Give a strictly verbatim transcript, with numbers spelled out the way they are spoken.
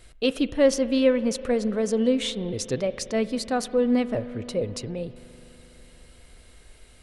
If you persevere in his present resolution, Mister Dexter, Eustace will never return to me.